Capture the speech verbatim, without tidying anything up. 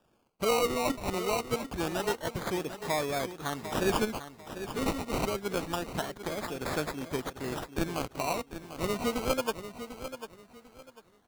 Hello everyone, and welcome to another episode of Car Loud Conversations. This is the segment of my podcast that essentially takes place in my car.